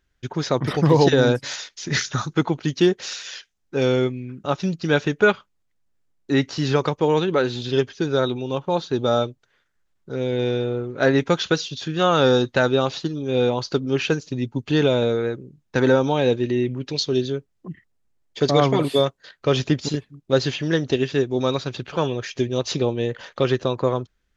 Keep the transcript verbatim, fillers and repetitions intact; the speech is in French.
Du coup, c'est un peu Oh compliqué. mon euh, Dieu. c'est c'est un peu compliqué. Euh, un film qui m'a fait peur et qui j'ai encore peur aujourd'hui, bah, je dirais plutôt vers le- mon enfance. Et bah, euh, à l'époque, je sais pas si tu te souviens, euh, t'avais un film euh, en stop motion, c'était des poupées là. euh, T'avais la maman, elle avait les boutons sur les yeux. Tu vois de quoi Ah je parle ou oui. pas? Quand j'étais petit. Bah, ce film-là, il me terrifiait. Bon, maintenant, ça me fait plus rien, maintenant que je suis devenu un tigre, mais quand j'étais encore un petit.